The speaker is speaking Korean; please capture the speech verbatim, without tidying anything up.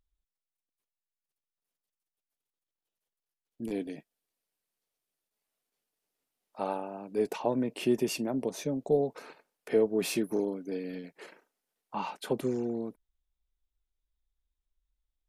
네네. 아, 네, 다음에 기회 되시면 한번 수영 꼭 배워보시고, 네. 아, 저도